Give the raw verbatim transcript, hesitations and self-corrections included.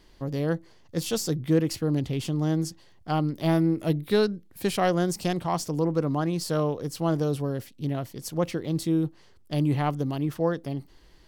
or there. It's just a good experimentation lens. Um, and a good fisheye lens can cost a little bit of money. So it's one of those where if, you know, if it's what you're into and you have the money for it, then